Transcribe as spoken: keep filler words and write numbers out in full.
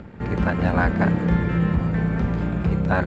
kita nyalakan, kita